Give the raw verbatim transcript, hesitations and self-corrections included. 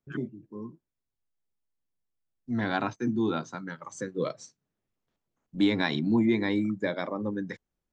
Me agarraste en dudas, ah, me agarraste en dudas. Bien ahí, muy bien ahí, de agarrándome en